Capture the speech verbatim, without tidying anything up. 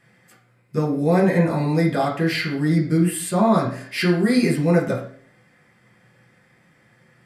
The one and only Doctor Cherie Buisson. Cherie is one of the